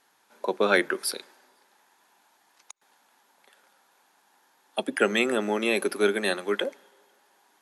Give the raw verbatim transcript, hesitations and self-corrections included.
copper hydroxide. අපි ක්‍රමයෙන් ammonia එකතු කරගෙන යනකොට